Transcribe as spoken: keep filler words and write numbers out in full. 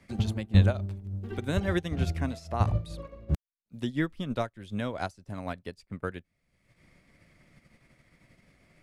just making it up. But then everything just kind of stops. The European doctors know acetanilide gets converted